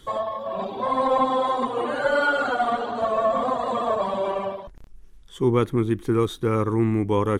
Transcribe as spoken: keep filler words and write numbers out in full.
صحبتمون از ابتداست در روم مبارک